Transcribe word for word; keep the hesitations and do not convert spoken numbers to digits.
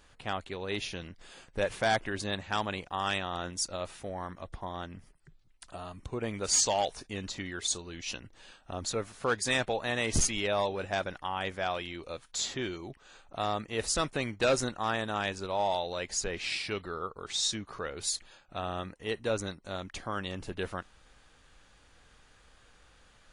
calculation that factors in how many ions uh, form upon Um, putting the salt into your solution. Um, so if, for example, NaCl would have an I value of two. Um, if something doesn't ionize at all, like say sugar or sucrose, um, it doesn't um, turn into different